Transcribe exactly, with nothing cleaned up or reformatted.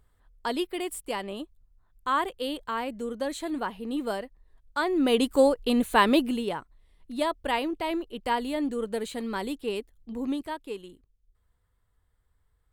अलीकडेच त्याने आरएआय दूरदर्शन वाहिनीवर अन मेडिको इन फॅमिग्लिया या प्राईम टाईम इटालियन दूरदर्शन मालिकेत भूमिका केली.